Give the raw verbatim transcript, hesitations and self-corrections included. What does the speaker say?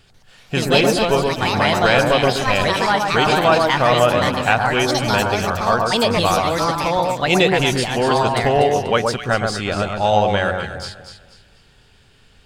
His latest book, My Grandmother's Panic, Racialized Trauma and Pathways to Mending Our Hearts and Bodies. In it, he explores the toll of white supremacy on all Americans.